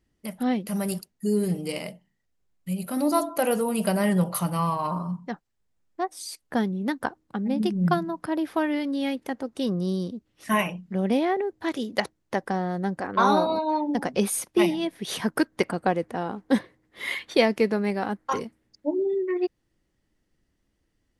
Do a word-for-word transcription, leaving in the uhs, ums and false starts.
ね、はい。たまに聞くんで、アメリカのだったらどうにかなるのかな。あ、確かになんかアうメリカん。のカリフォルニア行った時に、はい。ロレアルパリだったかなんかあの、あなんか あ、はい。エスピーエフひゃく って書かれた日焼け止めがあっあ、て、そんなに。